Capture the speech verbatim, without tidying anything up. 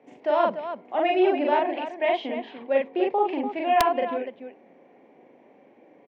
stop, or maybe you give out an expression where people can figure out that you're